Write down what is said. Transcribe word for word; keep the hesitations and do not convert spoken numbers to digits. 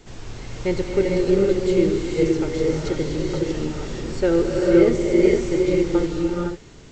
and to put it into this function, into the G function. So this is the G function.